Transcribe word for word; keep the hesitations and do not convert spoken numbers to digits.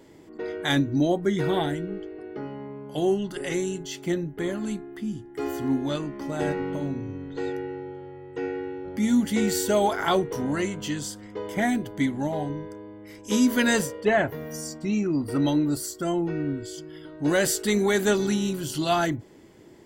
And more behind, old age can barely peek through well-clad bones. Beauty so outrageous can't be wrong, even as death steals among the stones, resting where the leaves lie